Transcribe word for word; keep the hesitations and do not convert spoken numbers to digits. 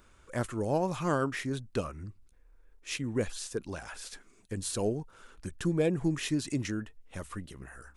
After all the harm she has done, she rests at last, and so the two men whom she has injured have forgiven her.